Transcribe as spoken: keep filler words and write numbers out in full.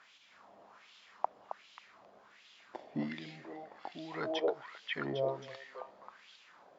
фильм курочка ряба